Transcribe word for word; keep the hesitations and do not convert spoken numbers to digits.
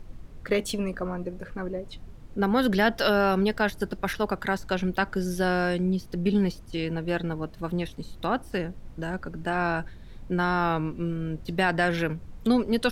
креативные команды вдохновлять? На мой взгляд, э, мне кажется, это пошло как раз, скажем так, из-за нестабильности, наверно, вот во внешней ситуации, да, когда на, м, тебя даже, ну, не то